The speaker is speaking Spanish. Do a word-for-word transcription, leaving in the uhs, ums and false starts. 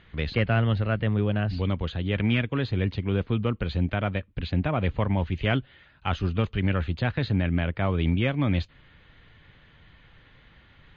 ves. ¿Qué tal, Monserrate? Muy buenas. Bueno, pues ayer miércoles el Elche Club de Fútbol presentara de, presentaba de forma oficial a sus dos primeros fichajes en el mercado de invierno en este